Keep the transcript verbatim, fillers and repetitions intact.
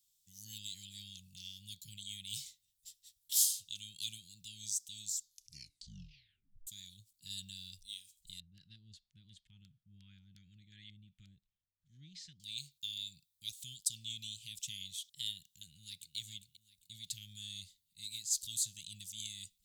really early on. Nah, I'm not going to uni. I don't I don't want those those fail. And uh yeah, yeah, that, that was that was part of why I don't want to go to uni. But recently, um, my thoughts on uni have changed, and, and like every every time I, it gets closer to the end of the year,